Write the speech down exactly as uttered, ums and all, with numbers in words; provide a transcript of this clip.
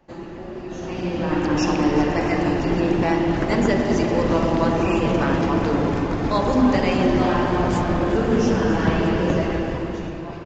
Helyreállítása mellett fektetünk igénybe nemzetközi forgalomban helyet várható. A vonat elején található vörös